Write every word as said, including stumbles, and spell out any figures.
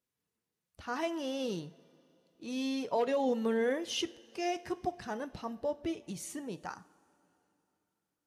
다행히 이 어려움을 쉽게 극복하는 방법이 있습니다.